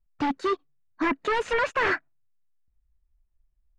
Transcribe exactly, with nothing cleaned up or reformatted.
敵、発見しました。